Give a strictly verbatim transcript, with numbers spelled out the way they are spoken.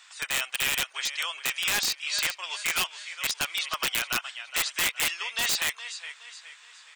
Se ve Andrea en cuestión de días y se ha producido esta misma mañana. Desde el lunes...